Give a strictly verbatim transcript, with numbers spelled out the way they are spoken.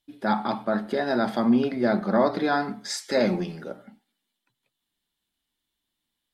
Questa appartiene alla famiglia Grotrian-Steinweg.